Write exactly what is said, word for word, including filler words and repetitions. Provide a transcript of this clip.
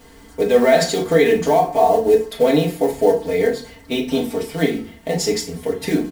With the rest, you'll create a draw pile with twenty for four players, eighteen for three, and sixteen for two.